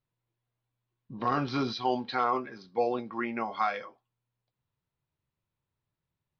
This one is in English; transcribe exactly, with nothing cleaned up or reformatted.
Barnes's hometown is Bowling Green, Ohio.